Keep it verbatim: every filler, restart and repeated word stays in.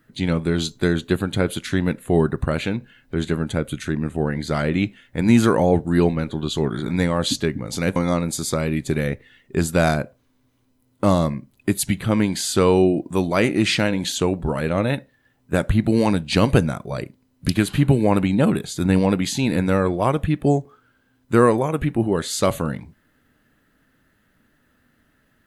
You know, there's there's different types of treatment for depression. There's different types of treatment for anxiety. And these are all real mental disorders, and they are stigmas. And what's going on in society today is that um it's becoming so, the light is shining so bright on it that people want to jump in that light because people want to be noticed and they want to be seen. And there are a lot of people, there are a lot of people who are suffering